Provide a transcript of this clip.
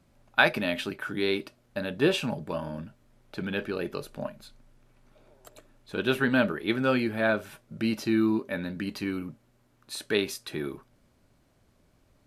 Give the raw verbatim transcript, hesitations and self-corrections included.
I can actually create an additional bone to manipulate those points. So just remember, even though you have B two and then B two space two,